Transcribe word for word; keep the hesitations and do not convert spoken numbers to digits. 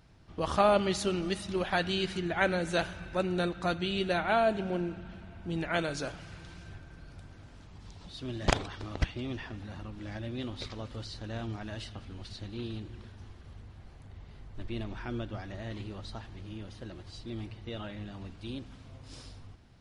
وخامس مثل حديث العنزة ظن القبيل عالم من عنزة. بسم الله الرحمن الرحيم. الحمد لله رب العالمين، والصلاة والسلام على أشرف المرسلين نبينا محمد وعلى آله وصحبه وسلم تسليما كثيرا إلى يوم الدين.